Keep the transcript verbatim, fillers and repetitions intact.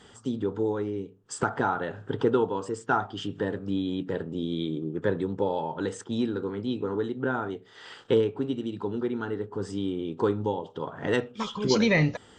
fastidio poi staccare, perché dopo se stacchi ci perdi, perdi, perdi un po' le skill, come dicono quelli bravi, e quindi devi comunque rimanere così coinvolto. Ed è, Ma ci come si vuole. diventa?